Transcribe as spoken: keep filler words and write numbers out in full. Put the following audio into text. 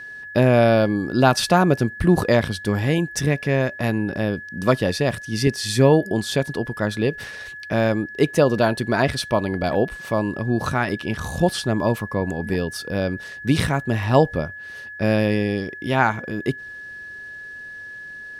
Um, laat staan met een ploeg ergens doorheen trekken. En uh, wat jij zegt, je zit zo ontzettend op elkaars lip. Um, ik telde daar natuurlijk mijn eigen spanningen bij op. Van hoe ga ik in godsnaam overkomen op beeld? Um, wie gaat me helpen? Uh, ja, ik...